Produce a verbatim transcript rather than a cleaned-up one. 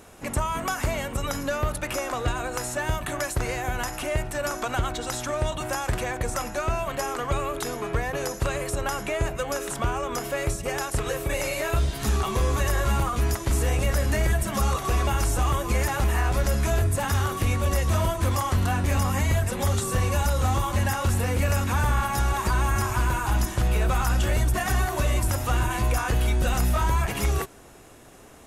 Guitar in my hands and the notes became loud as I sound caressed the air, and I kicked it up a notch as I strolled without a care, cause I'm going down the road to a brand new place, and I'll get there with a smile on my face. Yeah, so lift me up, I'm moving on, singing and dancing while I play my song. Yeah, I'm having a good time, keeping it going. Come on, clap your hands and won't you sing along, and now let's take it up high, high, high. Give our dreams their wings to fly. Gotta keep the fire, keep the